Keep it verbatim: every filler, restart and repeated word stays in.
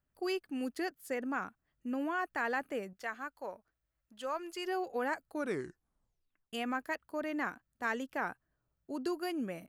ᱠᱩᱭᱤᱠ ᱢᱩᱪᱟᱹᱫ ᱥᱮᱨᱢᱟ ᱱᱚᱣᱟ ᱛᱟᱞᱟᱛᱮ ᱡᱟᱦᱟᱸ ᱠᱚ ᱡᱚᱢᱡᱤᱨᱟᱹᱣ ᱚᱲᱟᱜ ᱠᱚᱨᱮ ᱮᱢ ᱟᱠᱟᱫ ᱠᱚ ᱨᱮᱱᱟᱜ ᱛᱟᱹᱞᱤᱠᱟ ᱩᱫᱩᱜᱟᱹᱧ ᱢᱮ ᱾